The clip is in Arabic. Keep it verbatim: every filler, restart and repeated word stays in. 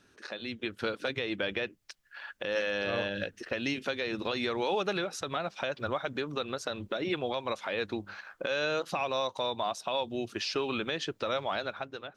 تخليه ب- ف- فجأة يبقى جد. اه. آه، تخليه فجأة يتغير. وهو ده اللي بيحصل معانا في حياتنا. الواحد بيفضل مثلا بأي مغامرة في حياته، آه، في علاقة مع أصحابه، في الشغل، ماشي بطريقة معينة لحد ما